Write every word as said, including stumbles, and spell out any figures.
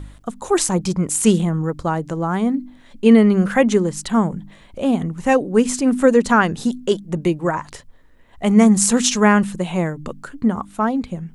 "Of course I didn't see him," replied the lion, in an incredulous tone, and, without wasting further time, he ate the big rat, and then searched around for the hare, but could not find him.